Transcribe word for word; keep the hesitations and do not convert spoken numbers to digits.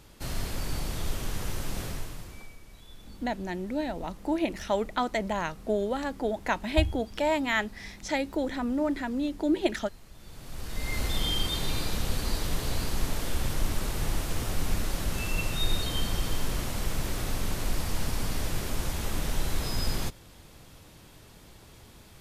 แบบนั้นด้วยเหรอวะกูเห็นเขาเอาแต่ด่ากูว่ากูกลับให้กูแก้งานใช้กูทำนู่นทำนี่กูไม่เห็นเขา